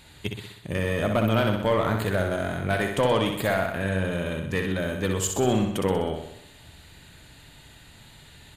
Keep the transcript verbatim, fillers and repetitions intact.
Eh, abbandonare un po' anche la, la, la retorica eh, del, dello scontro